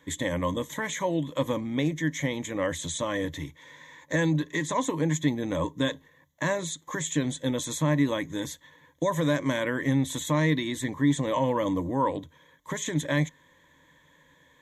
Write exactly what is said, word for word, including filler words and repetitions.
We stand on the threshold of a major change in our society. And it's also interesting to note that as Christians in a society like this, or for that matter, in societies increasingly all around the world, Christians actually